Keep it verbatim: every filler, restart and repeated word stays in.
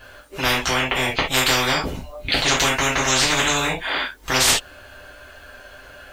nine point eight, ये क्या हो गया, zero point two into two की वैल्यू हो गई, प्लस